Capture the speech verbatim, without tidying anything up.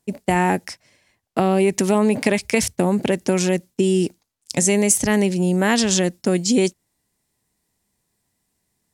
tak je to veľmi krehké v tom, pretože ty z jednej strany vnímaš, že to dieťa